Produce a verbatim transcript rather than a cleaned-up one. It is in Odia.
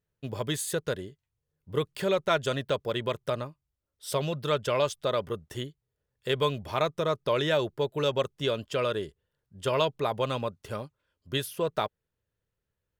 ଭବିଷ୍ୟତରେ, ବୃକ୍ଷଲତା ଜନିତ ପରିବର୍ତ୍ତନ, ସମୁଦ୍ର ଜଳସ୍ତର ବୃଦ୍ଧି ଏବଂ ଭାରତର ତଳିଆ ଉପକୂଳବର୍ତ୍ତୀ ଅଞ୍ଚଳରେ ଜଳପ୍ଲାବନ ମଧ୍ୟ ବିଶ୍ୱ ତାପମାତ୍ରାରେ ବୃଦ୍ଧିକୁ ତ୍ୱରାନ୍ୱିତ କରିବ ।